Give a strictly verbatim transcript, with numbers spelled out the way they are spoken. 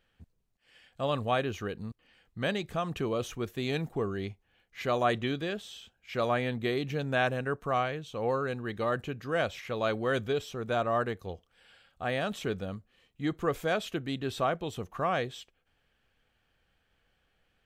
Ellen White has written, "Many come to us with the inquiry, 'Shall I do this? Shall I engage in that enterprise? Or in regard to dress, shall I wear this or that article?' I answer them, 'You profess to be disciples of Christ,